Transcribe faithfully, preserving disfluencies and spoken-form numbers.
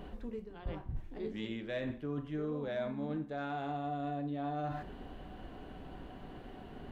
Tous les deux. Allez. Allez. Vivem giù è montagna.